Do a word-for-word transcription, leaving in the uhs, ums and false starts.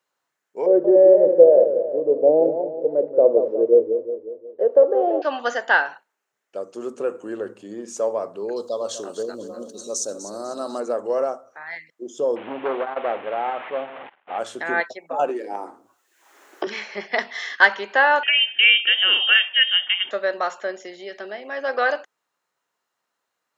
Oi, Jennifer, tudo bom? Como é que tá você? Eu tô bem, como você tá? Tá tudo tranquilo aqui, Salvador, tava chovendo muito essa semana, mas agora Ai, o solzinho deu ar da graça, acho que ah, vai que bom. variar. Aqui tá chovendo bastante esses dias também, mas agora